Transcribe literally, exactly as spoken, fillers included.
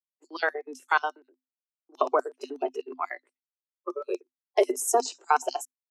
learned from what worked and what didn't work. It's such a process.